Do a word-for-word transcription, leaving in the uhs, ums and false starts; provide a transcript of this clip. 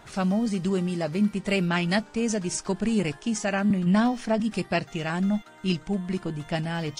Famosi duemilaventitré, ma in attesa di scoprire chi saranno i naufraghi che partiranno, il pubblico di Canale